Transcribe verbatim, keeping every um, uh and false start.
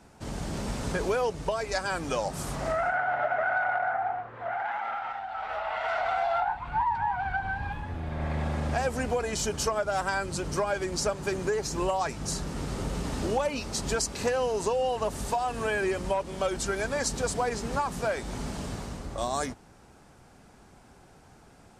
It will bite your hand off. Everybody should try their hands at driving something this light. Weight just kills all the fun, really, in modern motoring, and this just weighs nothing. I